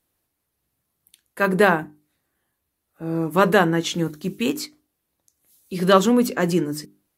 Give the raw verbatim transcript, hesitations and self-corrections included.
Когда э, вода начнет кипеть, их должно быть одиннадцать.